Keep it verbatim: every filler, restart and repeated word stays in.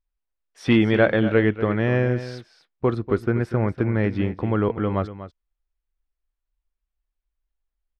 Sí, mira, el reggaetón es, por supuesto, en este momento en Medellín como lo, lo más